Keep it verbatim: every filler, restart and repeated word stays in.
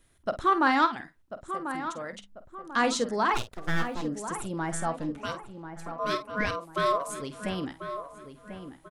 But upon my honor, upon my honor, George, I should like, I should like to see myself in myself famously famous, famous.